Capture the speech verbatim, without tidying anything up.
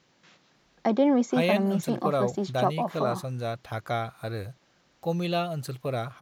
I didn't receive an हायेन amazing ओनसोलफोराव offer this job दानि खोला offer. सानजा ढाका आरो कमिला ओनसोलफोरा